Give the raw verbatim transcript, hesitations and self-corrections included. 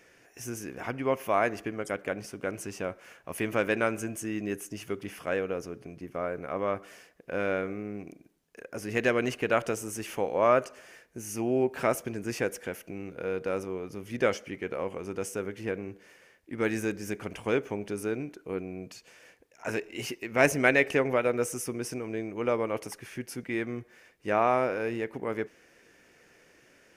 Ist es, haben die überhaupt Wahlen? Ich bin mir gerade gar nicht so ganz sicher. Auf jeden Fall, wenn, dann sind sie jetzt nicht wirklich frei oder so, die Wahlen. Aber, ähm, also ich hätte aber nicht gedacht, dass es sich vor Ort so krass mit den Sicherheitskräften äh, da so, so widerspiegelt auch. Also dass da wirklich ein, über diese, diese Kontrollpunkte sind. Und also ich weiß nicht, meine Erklärung war dann, dass es so ein bisschen, um den Urlaubern auch das Gefühl zu geben, ja, äh, hier guck mal, wir